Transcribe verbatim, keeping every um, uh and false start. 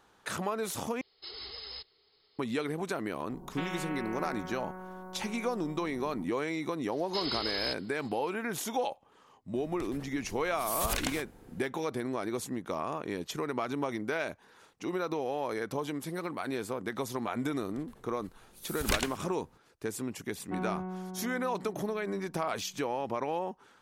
가만히 서 있... 뭐 이야기를 해보자면 근육이 생기는 건 아니죠. 책이건 운동이건 여행이건 영화건 간에 내 머리를 쓰고 몸을 움직여줘야 이게 내 거가 되는 거 아니겠습니까? 예, 칠월의 마지막인데 좀이라도 예, 더 좀 생각을 많이 해서 내 것으로 만드는 그런 칠월의 마지막 하루 됐으면 좋겠습니다. 수요일에는 어떤 코너가 있는지 다 아시죠? 바로